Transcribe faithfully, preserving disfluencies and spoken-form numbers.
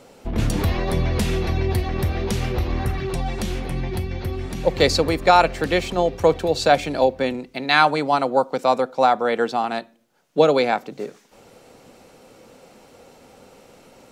Okay, so we've got a traditional Pro Tools session open, and now we want to work with other collaborators on it. What do we have to do?